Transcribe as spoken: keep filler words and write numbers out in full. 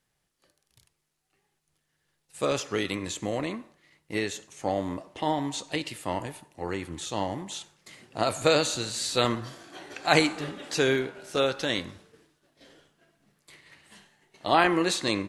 The first reading this morning is from Psalms eighty-five, or even Psalms, uh, verses um, eight to thirteen. I'm listening